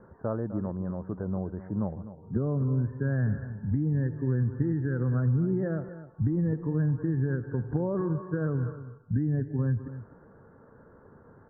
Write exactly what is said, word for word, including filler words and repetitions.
sale din o mie nouă sute nouăzeci și nouă. Domnul să binecuvânteze România, binecuvânteze poporul său, binecuvânteze